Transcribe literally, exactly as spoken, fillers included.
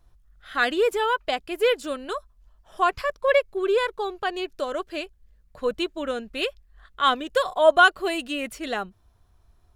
হারিয়ে যাওয়া প্যাকেজের জন্য হঠাৎ করে ক্যুরিয়র কোম্পানির তরফে ক্ষতিপূরণ পেয়ে আমি তো অবাক হয়ে গিয়েছিলাম!